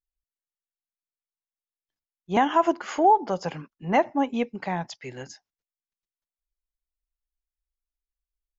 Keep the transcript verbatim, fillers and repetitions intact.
Hja hawwe it gefoel dat er net mei iepen kaart spilet.